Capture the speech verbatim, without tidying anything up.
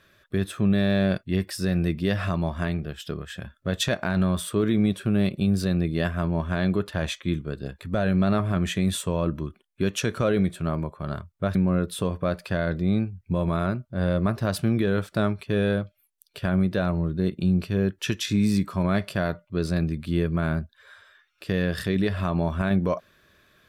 بتونه یک زندگی هماهنگ داشته باشه و چه عناصری میتونه این زندگی هماهنگ رو تشکیل بده، که برای منم همیشه این سوال بود، یا چه کاری میتونم بکنم. وقتی مورد صحبت کردین با من من تصمیم گرفتم که کمی در مورد این که چه چیزی کمک کرد به زندگی من که خیلی هماهنگ با